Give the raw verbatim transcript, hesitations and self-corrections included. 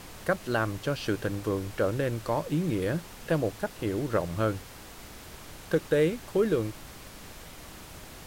cách làm cho sự thịnh vượng trở nên có ý nghĩa theo một cách hiểu rộng hơn. Thực tế, khối lượng